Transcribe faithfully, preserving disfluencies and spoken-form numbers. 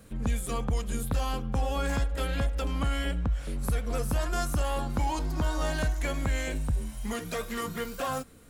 Не забудем с тобой, это лето мы. За глаза нас зовут малолетками. Мы так любим танцы.